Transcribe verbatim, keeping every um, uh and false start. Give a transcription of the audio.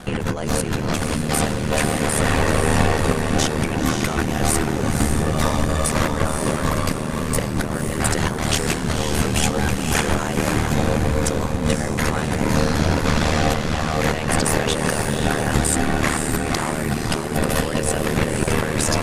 It a life-saving dream inside the trance. Children of God have similar homes and gardens and gardens to help children know for short survive to long-term climate. And now, thanks to special government grants, every dollar you give before December thirty-first